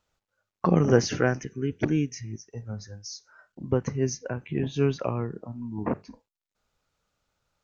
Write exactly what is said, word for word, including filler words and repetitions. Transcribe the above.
Carlos frantically pleads his innocence, but his accusers are unmoved.